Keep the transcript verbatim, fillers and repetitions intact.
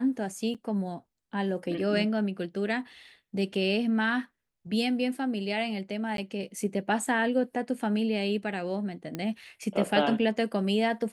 tanto así como a lo que yo Ujú. vengo a mi cultura, de que es más bien, bien familiar en el tema de que si te pasa algo, está tu familia ahí para vos, ¿me entendés? Si te falta un Total. plato de comida, tu